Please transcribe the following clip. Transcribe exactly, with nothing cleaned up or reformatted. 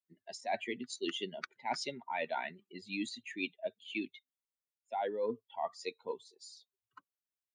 a saturated solution of potassium iodide is used to treat acute thyrotoxicosis.